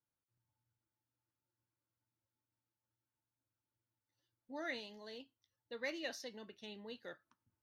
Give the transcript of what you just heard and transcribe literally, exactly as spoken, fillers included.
Worryingly, the radio signal became weaker.